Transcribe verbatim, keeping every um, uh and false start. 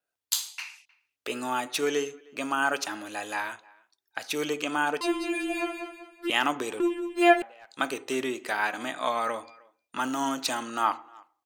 Pingo acholi gimaro camo lala, acholi gimaro pien obedo ma kitedo i kare me oro ma nongo cam nok.